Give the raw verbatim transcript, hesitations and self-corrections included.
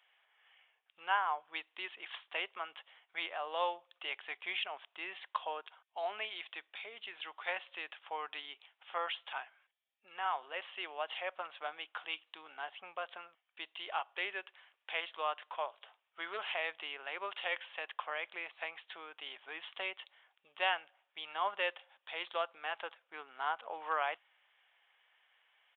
Now, with this if statement, we allow the execution of this code only if the page is requested for the first time. Now, let's see what happens when we click Do Nothing button with the updated page load code. We will have the label text set correctly thanks to the if state. Then, we know that page load method will not override.